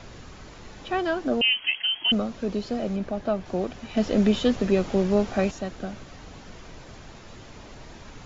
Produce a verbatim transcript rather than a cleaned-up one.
China, the world's producer and importer of gold, has ambitions to be a global price setter.